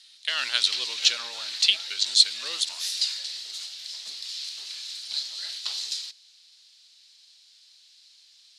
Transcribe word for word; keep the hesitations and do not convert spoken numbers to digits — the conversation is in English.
Karen has a little general antique business in Rosemont.